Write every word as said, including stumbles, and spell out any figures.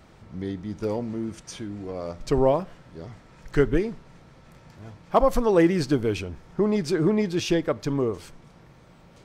Maybe they'll move to uh, to Raw. Yeah, could be. Yeah. How about from the ladies division? Who needs who needs a shakeup to move?